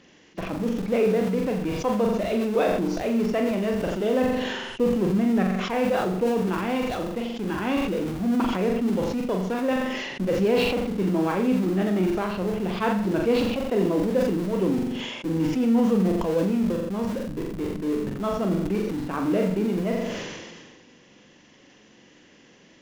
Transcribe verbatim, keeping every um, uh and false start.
هتبص تلاقي باب بيتك بيخبط في اي وقت وفي اي ثانيه ناس داخلالك تطلب منك حاجه او تقعد معاك او تحكي معاك، لان هم حياتهم بسيطه وسهله، ما فيهاش حته المواعيد وان انا ما ينفعش اروح لحد، ما فيهاش الحته اللي موجوده في المدن ان في نظم وقوانين بتنظم بتنظم التعاملات بين الناس.